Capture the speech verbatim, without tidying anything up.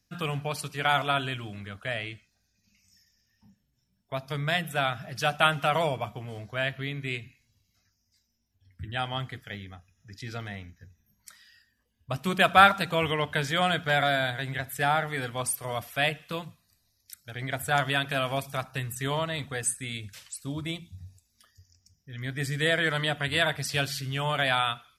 non posso tirarla alle lunghe, ok? Quattro e mezza è già tanta roba comunque, eh? Quindi finiamo anche prima, decisamente. Battute a parte, colgo l'occasione per ringraziarvi del vostro affetto, per ringraziarvi anche della vostra attenzione in questi studi. Il mio desiderio e la mia preghiera è che sia il Signore a